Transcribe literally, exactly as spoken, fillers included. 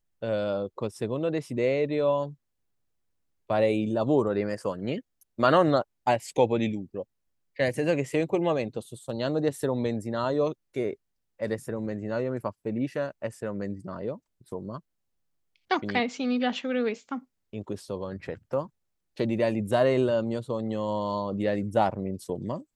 Eh, col secondo desiderio farei il lavoro dei miei sogni, ma non a scopo di lucro. Cioè, nel senso che se io in quel momento sto sognando di essere un benzinaio, che ed essere un benzinaio mi fa felice, essere un benzinaio, insomma, quindi Ok, sì, mi piace pure questa. in questo concetto, cioè di realizzare il mio sogno, di realizzarmi, insomma.